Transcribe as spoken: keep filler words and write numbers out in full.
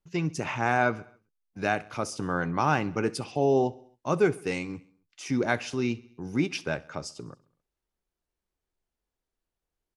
thing to have that customer in mind, but it's a whole other thing to actually reach that customer.